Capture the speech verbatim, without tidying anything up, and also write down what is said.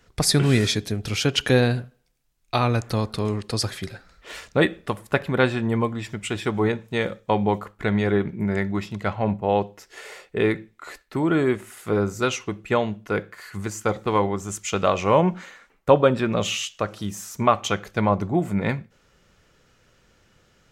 pasjonuję się tym troszeczkę, ale to, to, to za chwilę. No i to w takim razie nie mogliśmy przejść obojętnie obok premiery głośnika HomePod, który w zeszły piątek wystartował ze sprzedażą. To będzie nasz taki smaczek, temat główny.